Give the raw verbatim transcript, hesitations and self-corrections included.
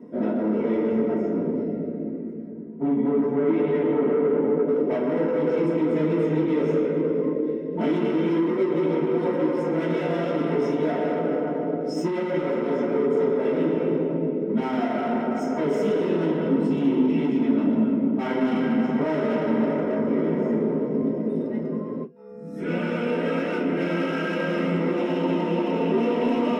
Пусть благословение Бога, покров нечистой царицы небесной, молитвы любви и любовь в стране нашей россиян, всех Господь сохранит на спасительном пути жизненном. Аминь.